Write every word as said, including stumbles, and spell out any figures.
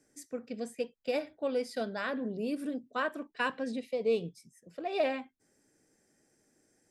porque você quer colecionar o livro em quatro capas diferentes. Eu falei: "É".